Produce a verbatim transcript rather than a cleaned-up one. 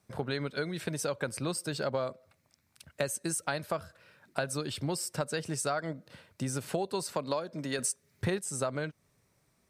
Problem mit. Irgendwie finde ich es auch ganz lustig, aber es ist einfach, also ich muss tatsächlich sagen, diese Fotos von Leuten, die jetzt Pilze sammeln,